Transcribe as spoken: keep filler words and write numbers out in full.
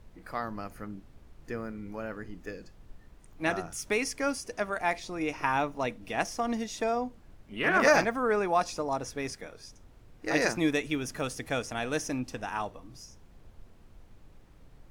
karma from doing whatever he did. Now, uh, did Space Ghost ever actually have like guests on his show? Yeah. I never, yeah. I never really watched a lot of Space Ghost. Yeah, I yeah. just knew that he was coast to coast, and I listened to the albums.